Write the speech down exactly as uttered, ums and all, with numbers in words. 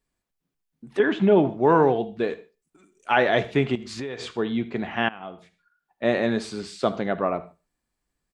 there's no world that I, I think exists where you can have, and, and this is something I brought up